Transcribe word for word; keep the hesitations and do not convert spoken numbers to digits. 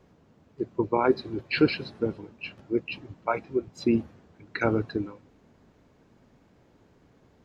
It provides a nutritious beverage rich in vitamin C and carotenoid.